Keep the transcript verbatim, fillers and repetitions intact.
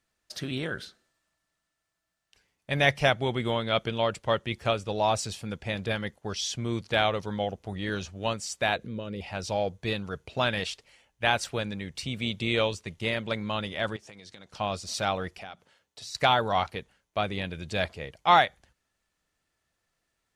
two years. And that cap will be going up in large part because the losses from the pandemic were smoothed out over multiple years. Once that money has all been replenished, that's when the new T V deals, the gambling money, everything is going to cause the salary cap to skyrocket by the end of the decade. All right.